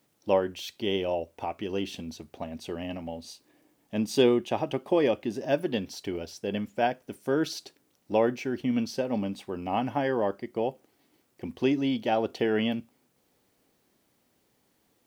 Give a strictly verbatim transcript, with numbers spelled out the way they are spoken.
large-scale populations of plants or animals. And so Çatalhöyük is evidence to us that in fact the first larger human settlements were non-hierarchical, completely egalitarian,